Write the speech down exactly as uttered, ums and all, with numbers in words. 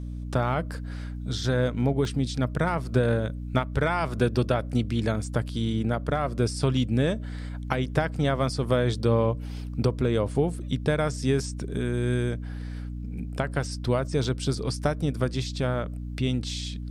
tak, że mogłeś mieć naprawdę, naprawdę dodatni bilans, taki naprawdę solidny, a i tak nie awansowałeś do, do playoffów i teraz jest yy, taka sytuacja, że przez ostatnie dwadzieścia pięć